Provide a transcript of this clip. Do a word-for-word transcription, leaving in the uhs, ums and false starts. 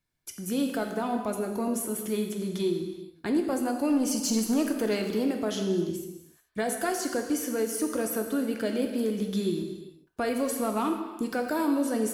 Где и когда он познакомился с леди Лигей. Они познакомились и через некоторое время поженились. Рассказчик описывает всю красоту и великолепие Лигеи. По его словам, никакая муза не